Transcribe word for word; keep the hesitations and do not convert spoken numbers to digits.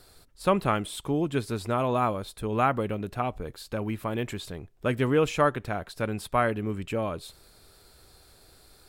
Sometimes school just does not allow us to elaborate on the topics that we find interesting, like the real shark attacks that inspired the movie Jaws.